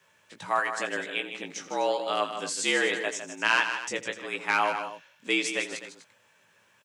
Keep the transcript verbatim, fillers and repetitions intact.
The target center in control of the series. That's not typically how these things